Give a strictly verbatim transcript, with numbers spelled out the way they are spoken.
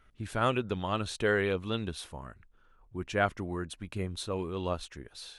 He founded the monastery of Lindisfarne, which afterwards became so illustrious.